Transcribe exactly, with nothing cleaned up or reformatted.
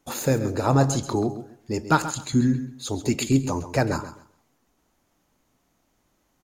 Pour les morphèmes grammaticaux, les particules sont écrites en kana.